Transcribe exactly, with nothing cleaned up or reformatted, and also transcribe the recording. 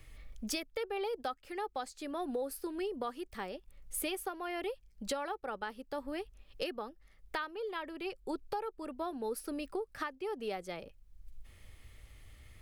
ଯେତେବେଳେ ଦକ୍ଷିଣ ପଶ୍ଚିମ ମୌସୁମୀ ବହିଥାଏ, ସେ ସମୟରେ ଜଳ ପ୍ରବାହିତ ହୁଏ ଏବଂ ତାମିଲନାଡୁରେ ଉତ୍ତର ପୂର୍ବ ମୌସୁମୀକୁ ଖାଦ୍ୟ ଦିଆଯାଏ ।